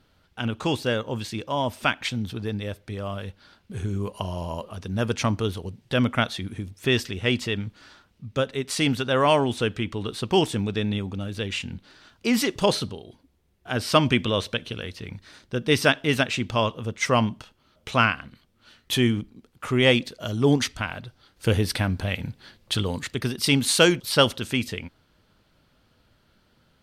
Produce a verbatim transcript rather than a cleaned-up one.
And of course, there obviously are factions within the F B I who are either never-Trumpers or Democrats who, who fiercely hate him. But it seems that there are also people that support him within the organisation. Is it possible, as some people are speculating, that this is actually part of a Trump plan to create a launch pad for his campaign to launch? Because it seems so self-defeating.